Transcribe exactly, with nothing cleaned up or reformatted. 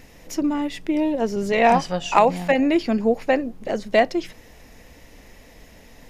zum Beispiel. Also sehr schön, aufwendig ja. und hochwertig, also wertig.